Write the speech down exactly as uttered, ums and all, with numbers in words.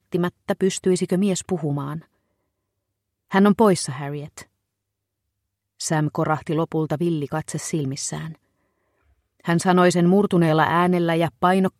miettimättä, pystyisikö mies puhumaan. Hän on poissa, Harriet. Sam korahti lopulta villi katse silmissään. Hän sanoi sen murtuneella äänellä ja painokkaasti